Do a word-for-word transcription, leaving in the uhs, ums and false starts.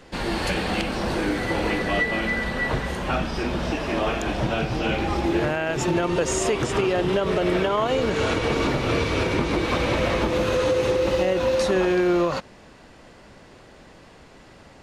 That's number sixty and number nine. Head to